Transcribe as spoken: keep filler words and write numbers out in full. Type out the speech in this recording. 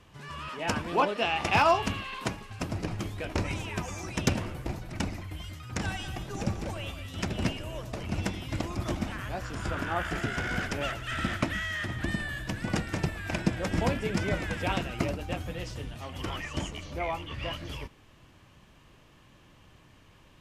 Yeah, I mean, what look, the hell? Good faces. That's just some narcissism right there. You're pointing to your vagina. You're the definition of narcissism. No, I'm the definition.